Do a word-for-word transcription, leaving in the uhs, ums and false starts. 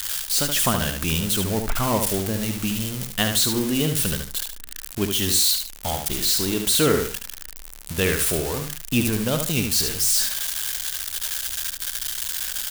Such finite beings are more powerful than a being absolutely infinite, which is obviously absurd. Therefore, either nothing exists,